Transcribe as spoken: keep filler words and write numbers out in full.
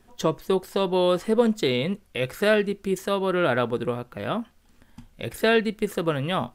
접속 서버 세 번째인 엑스알디피 서버를 알아보도록 할까요? 엑스알디피 서버는요,